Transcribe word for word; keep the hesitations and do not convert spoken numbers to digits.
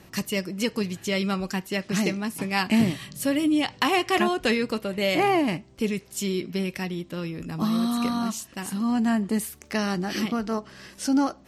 活躍、ジョコビッチは今も活躍してますが、はいええ、それにあやかろうということで、ええ、テルッチベーカリーという名前をつけました。そうなんですか。なるほど、はい、その